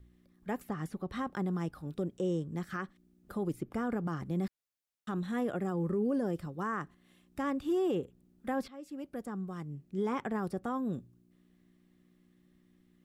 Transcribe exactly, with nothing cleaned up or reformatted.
รักษาสุขภาพอนามัยของตนเองนะคะโควิด สิบเก้า ระบาดเนี่ยนะคะทำให้เรารู้เลยค่ะว่าการที่เราใช้ชีวิตประจำวันและเราจะต้อง